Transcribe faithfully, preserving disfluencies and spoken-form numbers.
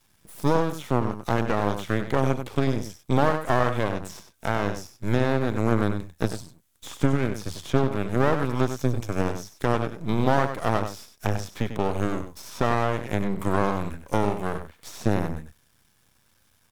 flows from idolatry. God, please mark our heads as men and women, as students, as children, whoever's listening to this. God, mark us as people who sigh and groan over sin.